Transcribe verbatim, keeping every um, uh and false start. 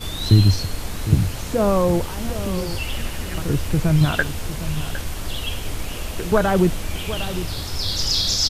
say this. So I know first because I'm not. What I would, what I would.